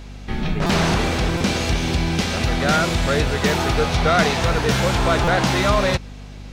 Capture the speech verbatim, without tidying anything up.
Gun, Fraser gets a good start. He's going to be pushed by Bastioni.